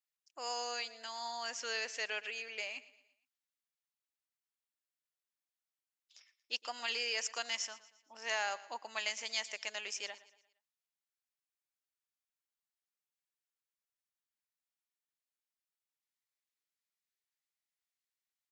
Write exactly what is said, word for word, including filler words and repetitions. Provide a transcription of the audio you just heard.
Ay, no, eso debe ser horrible. ¿Y cómo lidias con eso? O sea, o cómo le enseñaste que no lo hiciera.